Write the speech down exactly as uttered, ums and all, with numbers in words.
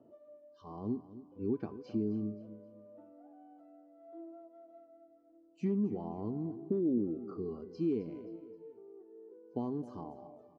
唐·刘长卿。君王不可见，芳草